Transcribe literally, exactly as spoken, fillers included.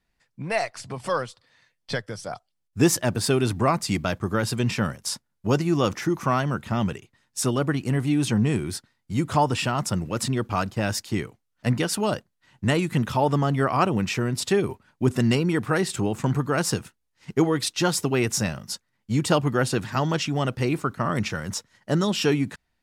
next. But first, check this out. This episode is brought to you by Progressive Insurance. Whether you love true crime or comedy, celebrity interviews or news, you call the shots on what's in your podcast queue. And guess what? Now you can call them on your auto insurance too with the Name Your Price tool from Progressive. It works just the way it sounds. You tell Progressive how much you want to pay for car insurance, and they'll show you.